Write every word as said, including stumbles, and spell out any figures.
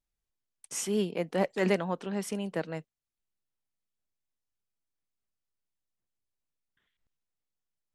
Sí, entonces el de nosotros es sin internet.